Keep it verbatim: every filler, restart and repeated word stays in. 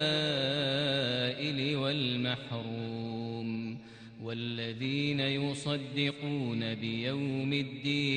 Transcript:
السائل والمحروم والذين يصدقون بيوم الدين